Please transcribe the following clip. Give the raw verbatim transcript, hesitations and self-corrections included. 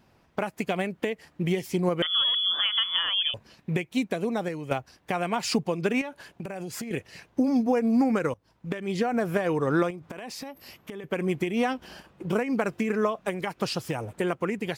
prácticamente diecinueve de quita de una deuda que además supondría reducir un buen número de millones de euros los intereses que le permitirían reinvertirlos en gastos sociales, en la política